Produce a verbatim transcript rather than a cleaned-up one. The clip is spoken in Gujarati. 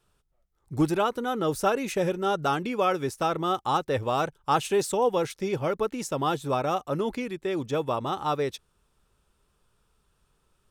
ગુજરાતના નવસારી શહેરના દાંડીવાડ વિસ્તારમાં આ તહેવાર આશરે સો વર્ષથી હળપતિ સમાજ દ્વારા અનોખી રીતે ઉજવવામાં આવે છે.